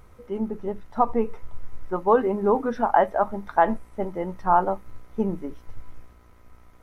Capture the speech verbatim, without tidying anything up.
den Begriff Topic sowohl in logischer als auch in transzendentaler Hinsicht.